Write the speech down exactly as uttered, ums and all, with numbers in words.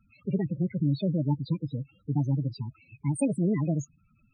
If you'd like to connect with me, share here, like, and chat with you, you guys love a good chat. Uh, send us an email, go to